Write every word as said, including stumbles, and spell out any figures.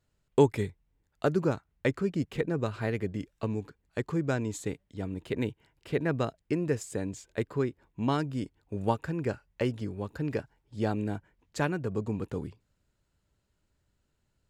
Okay ꯑꯗꯨꯒ ꯑꯩꯈꯣꯏꯒꯤ ꯈꯦꯠꯅꯕ ꯍꯥꯏꯔꯒꯗꯤ ꯑꯃꯨꯛ ꯑꯩꯈꯣꯏꯕꯥꯅꯤꯁꯦ ꯌꯥꯝꯅ ꯈꯦꯠꯅꯩ ꯈꯦꯠꯅꯕ ꯏꯟ ꯗ ꯁꯦꯟꯁ ꯑꯩꯈꯣꯏ ꯃꯥꯒꯤ ꯋꯥꯈꯟꯒ ꯑꯩꯒꯤ ꯋꯥꯈꯟꯒ ꯌꯥꯝꯅ ꯆꯥꯟꯅꯗꯕꯒꯨꯝꯕ ꯇꯧꯏ꯫